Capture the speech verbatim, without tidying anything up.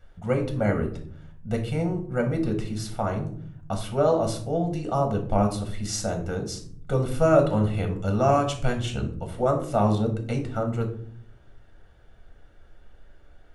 great merit. The king remitted his fine, as well as all the other parts of his sentence, conferred on him a large pension of one thousand eight hundred